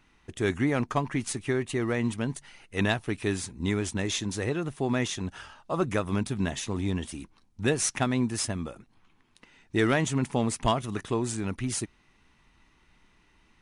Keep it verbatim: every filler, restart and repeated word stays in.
to agree on concrete security arrangements in Africa's newest nations ahead of the formation of a government of national unity this coming December. The arrangement forms part of the clauses in a peace agreement